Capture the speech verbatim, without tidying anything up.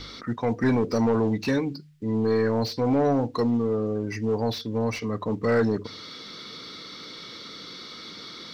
plus complet, notamment le week-end. Mais en ce moment, comme euh, je me rends souvent chez ma compagne,